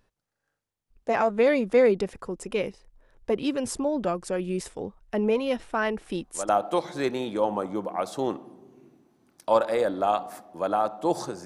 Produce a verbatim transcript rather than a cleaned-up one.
They are very, very difficult to get, but even small dogs are useful, and many a fine feat. وَلَا تُحْزِنِي يَوْمَ يُبْعَثُونَ. और ए अल्लाह वला तुख़्ज़िनी